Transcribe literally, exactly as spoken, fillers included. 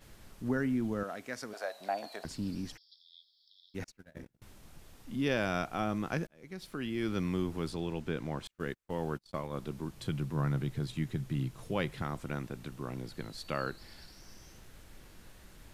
where you were. I guess it was at nine fifteen Eastern yesterday. Yeah, um, I, I guess for you the move was a little bit more straightforward, Salah to, to De Bruyne, because you could be quite confident that De Bruyne is going to start.